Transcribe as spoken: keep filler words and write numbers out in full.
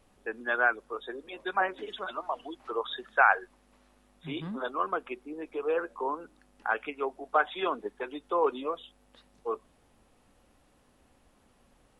terminarán los procedimientos. Además, es una norma muy procesal, ¿sí? Uh-huh. Una norma que tiene que ver con aquella ocupación de territorios por